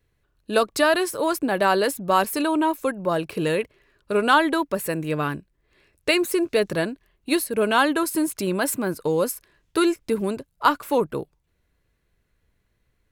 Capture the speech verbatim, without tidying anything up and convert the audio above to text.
لۄکچارس اوس نڈالس Barcelona fit بال کھلٲڑۍ رونالڈو پسند یِوان۔ تٔمۍ سٕنٛدۍ پیٔترن یُس رونالڈو سنٛز ٹیمس منٛز اوس تُلۍ تہنٛد اکھ فوٹو۔